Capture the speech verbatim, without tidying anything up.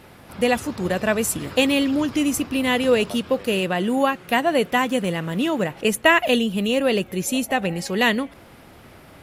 de la futura travesía. En el multidisciplinario equipo que evalúa cada detalle de la maniobra está el ingeniero electricista venezolano